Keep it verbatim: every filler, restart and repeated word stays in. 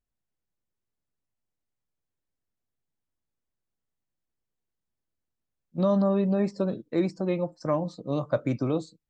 No, no, no he visto, he visto Game of Thrones, unos capítulos,